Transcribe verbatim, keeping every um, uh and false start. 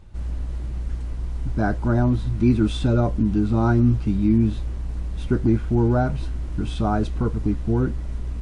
backgrounds. These are set up and designed to use strictly for wraps. They're sized perfectly for it.